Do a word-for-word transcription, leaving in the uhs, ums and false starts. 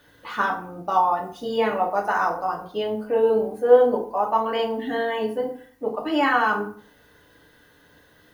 ทำตอนเที่ยงเราก็จะเอาตอนเที่ยงครึ่งซึ่งหนูก็ต้องเร่งให้ซึ่งหนูก็พยายาม